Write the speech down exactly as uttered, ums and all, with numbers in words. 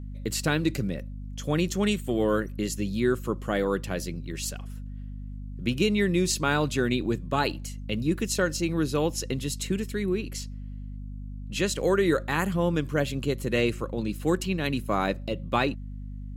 It's time to commit. twenty twenty-four is the year for prioritizing yourself. Begin your new smile journey with Byte, and you could start seeing results in just two to three weeks. Just order your at-home impression kit today for only fourteen ninety-five at Byte.